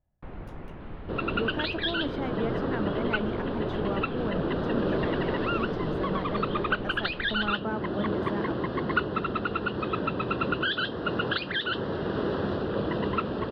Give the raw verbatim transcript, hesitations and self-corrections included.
Doka ta goma sha biyar tana magana ne a kan cewa kowane mutum yana da 'yancin zama ɗan wata ƙasar kuma babu wanda za a